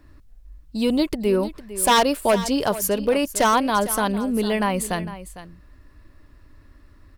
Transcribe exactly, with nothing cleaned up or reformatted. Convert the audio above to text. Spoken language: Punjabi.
ਯੂਨਿਟ ਦਿਓ ਸਾਰੇ ਫੌਜੀ ਅਫਸਰ ਬੜੇ ਚਾਅ ਨਾਲ ਸਾਨੂੰ ਮਿਲਣ ਆਏ ਸਨ.